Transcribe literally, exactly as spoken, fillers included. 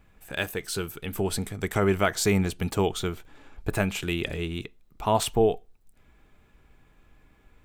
the ethics of enforcing the COVID vaccine. There's been talks of potentially a passport